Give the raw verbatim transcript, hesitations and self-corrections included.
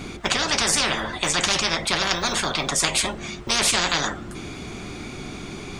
The kilometre zero is located at Jalan Montfort intersection near Shah Alam.